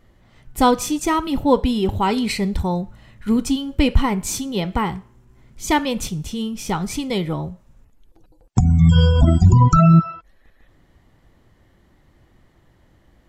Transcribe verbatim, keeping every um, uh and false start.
早期加密货币华裔神童如今被判七年半。下面请听详细内容。